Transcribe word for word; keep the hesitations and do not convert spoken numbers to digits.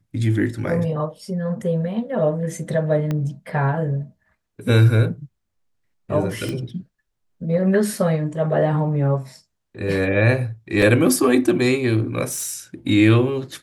Me divirto mais. Home office não tem melhor, você trabalhando de casa. Aham, Oxi, exatamente. meu, meu sonho trabalhar home office. É, e era meu sonho também. Eu, nossa, e eu,